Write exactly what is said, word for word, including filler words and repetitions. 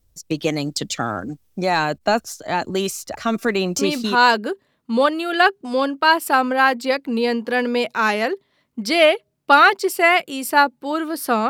beginning to turn. Yeah, that's at least comforting to hear. भाग मोन्यूलक मोन्पा साम्राज्यक नियंत्रण में आयल जे पाँच सौ ईसा पूर्व सँ